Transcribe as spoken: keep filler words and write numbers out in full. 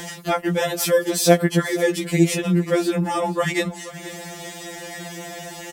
Doctor Bennett served as Secretary of Education under President Ronald Reagan.